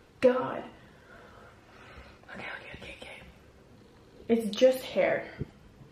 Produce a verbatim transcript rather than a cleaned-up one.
God. Okay, okay, okay, okay. It's just hair.